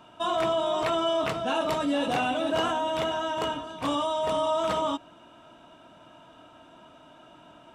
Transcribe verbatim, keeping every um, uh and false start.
دوای در و در